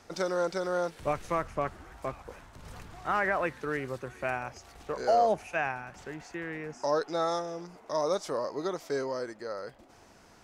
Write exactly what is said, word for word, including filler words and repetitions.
Turn around, turn around. Fuck, fuck, fuck, fuck. Oh, I got like three, but they're fast. They're yeah. all fast. Are you serious? Art, nah. Oh, that's right. We've got a fair way to go.